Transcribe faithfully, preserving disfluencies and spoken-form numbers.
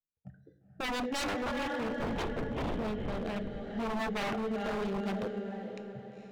Mae'r rhan o'r rhaid yn rhaid yn rhan o'r rhaid yn rhaid yn